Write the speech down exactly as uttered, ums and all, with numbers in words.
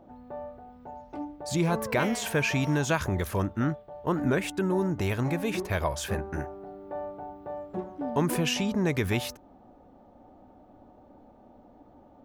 Sie hat ganz verschiedene Sachen gefunden und möchte nun deren Gewicht herausfinden. Um verschiedene Gewichte